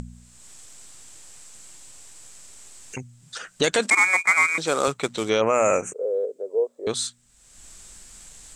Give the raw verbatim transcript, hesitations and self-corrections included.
Ya que tú mencionabas que estudiabas eh, negocios,